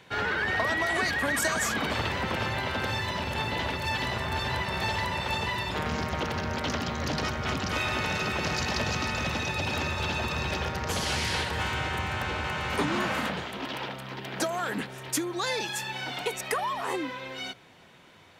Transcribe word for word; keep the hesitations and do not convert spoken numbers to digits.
On my way, princess! Darn! Too late! It's gone!